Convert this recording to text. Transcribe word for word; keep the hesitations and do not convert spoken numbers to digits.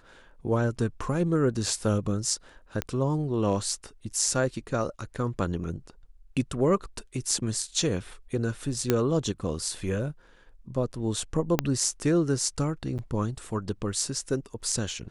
while the primary disturbance had long lost its psychical accompaniment. It worked its mischief in a physiological sphere, but was probably still the starting point for the persistent obsession.